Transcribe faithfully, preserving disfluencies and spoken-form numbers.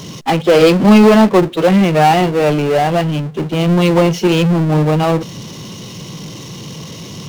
Aquí hay muy buena cultura general, en realidad la gente tiene muy buen civismo, muy buena